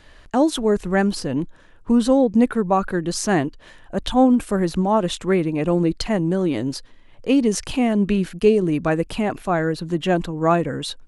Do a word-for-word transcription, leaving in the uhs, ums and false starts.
Ellsworth Remsen, whose old Knickerbocker descent atoned for his modest rating at only ten millions, ate his canned beef gaily by the campfires of the Gentle Riders.